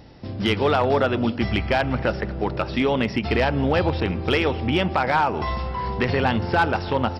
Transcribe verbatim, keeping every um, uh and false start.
Llegó la hora de multiplicar nuestras exportaciones y crear nuevos empleos bien pagados, desde lanzar las zonas